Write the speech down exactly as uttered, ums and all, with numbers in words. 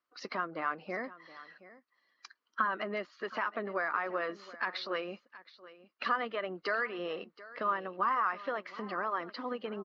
to come down here. Um, and this this happened where I was actually kind of getting dirty, going, wow, I feel like Cinderella. I'm totally getting